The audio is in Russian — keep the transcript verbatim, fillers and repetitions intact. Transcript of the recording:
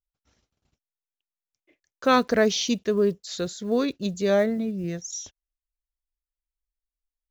как рассчитывается свой идеальный вес?